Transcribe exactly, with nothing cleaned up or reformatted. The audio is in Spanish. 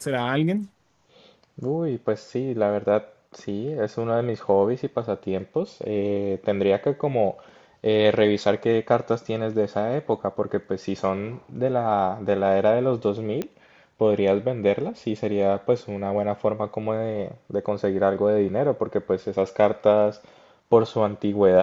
¿Será alguien? Uy, pues sí, la verdad, sí, es uno de mis hobbies y pasatiempos. Eh, tendría que como eh, revisar qué cartas tienes de esa época, porque pues si son de la, de la era de los dos mil, podrías venderlas y sería pues una buena forma como de, de conseguir algo de dinero, porque pues esas cartas por su antigüedad